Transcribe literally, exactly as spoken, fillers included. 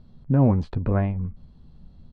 No one's to blame.